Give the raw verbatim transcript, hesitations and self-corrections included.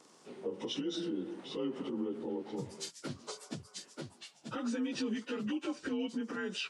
а впоследствии стали употреблять молоко. Как заметил Виктор Дутов, пилотный проект